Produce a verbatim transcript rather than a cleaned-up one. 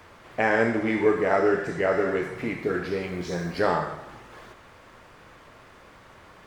And we were gathered together with Peter, James, and John.